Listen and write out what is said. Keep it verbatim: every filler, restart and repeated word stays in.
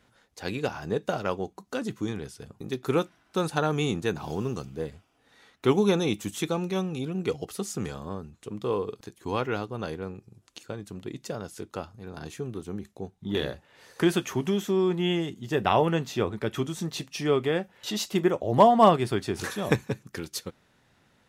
자기가 안 했다라고 끝까지 부인을 했어요. 이제 그랬던 사람이 이제 나오는 건데 결국에는 이 주치감경 이런 게 없었으면 좀 더 교화를 하거나 이런 기간이 좀 더 있지 않았을까 이런 아쉬움도 좀 있고. 예. 네. 그래서 조두순이 이제 나오는 지역, 그러니까 조두순 집 주역에 씨씨티비를 어마어마하게 설치했었죠. 그렇죠.